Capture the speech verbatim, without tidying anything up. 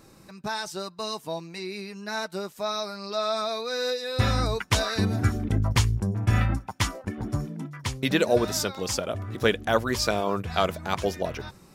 Impossible for me not to fall in love with you, baby. He did it all with the simplest setup. He played every sound out of Apple's Logic.